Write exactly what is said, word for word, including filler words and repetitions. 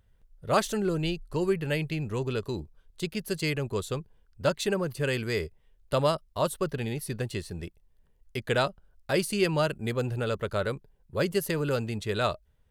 రాష్ట్రంలోని Covid nineteen రోగులకు చికిత్స చేయడం కోసం దక్షిణ మధ్య రైల్వే తమ ఆసుపత్రిని సిద్ధం చేసింది. ఇక్కడ ఐసీఎంఆర్ నిబంధనల ప్రకారం వైద్య సేవలు అందించేలా